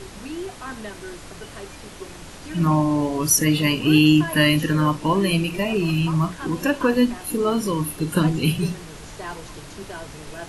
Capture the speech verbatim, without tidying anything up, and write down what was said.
Nossa, gente, eita, entra numa polêmica aí, hein? Uma outra coisa filosófica também.